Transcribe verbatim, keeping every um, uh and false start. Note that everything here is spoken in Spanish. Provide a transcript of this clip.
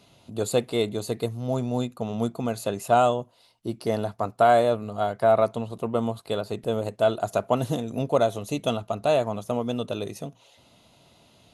Yo sé que yo sé que es muy, muy, como muy comercializado y que en las pantallas, ¿no? A cada rato nosotros vemos que el aceite vegetal hasta ponen un corazoncito en las pantallas cuando estamos viendo televisión.